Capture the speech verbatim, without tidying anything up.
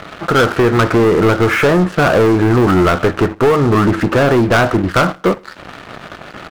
Sartre afferma che la coscienza è il nulla perché può nullificare i dati di fatto?